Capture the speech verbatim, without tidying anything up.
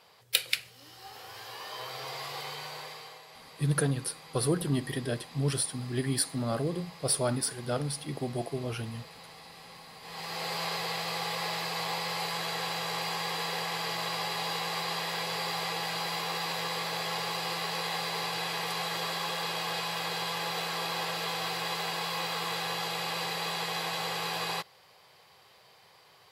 И, наконец, позвольте мне передать мужественному ливийскому народу послание солидарности и глубокого уважения.